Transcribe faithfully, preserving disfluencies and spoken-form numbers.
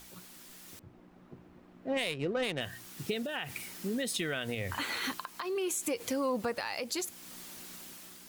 Hey, Elena, you came back. We missed you around here. I missed it too, but I just